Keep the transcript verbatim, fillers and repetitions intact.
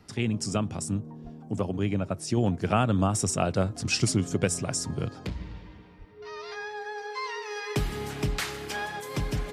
Training zusammenpassen und warum Regeneration gerade im Mastersalter zum Schlüssel für Bestleistung wird.